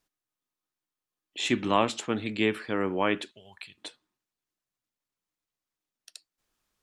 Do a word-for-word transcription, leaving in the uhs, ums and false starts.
She blushed when he gave her a white orchid.